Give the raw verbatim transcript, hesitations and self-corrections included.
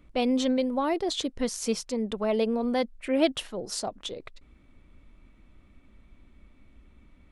Benjamin, why does she persist in dwelling on that dreadful subject?